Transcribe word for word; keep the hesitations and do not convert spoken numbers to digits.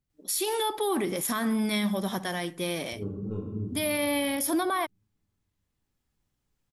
シンガポールでさんねんほど働いて、うんうんうん。で、その前